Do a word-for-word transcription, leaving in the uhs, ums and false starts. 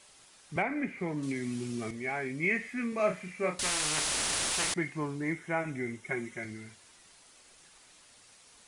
Ben mi sorumluyum bundan? Yani niye sizin bazı suratlarınızı çekmek zorundayım falan diyorum kendi kendime.